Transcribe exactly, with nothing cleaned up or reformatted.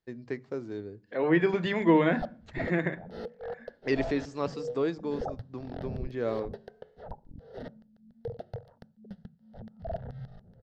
Não tem o que fazer, velho. É o ídolo de um gol, né? Ele fez os nossos dois gols do, do Mundial.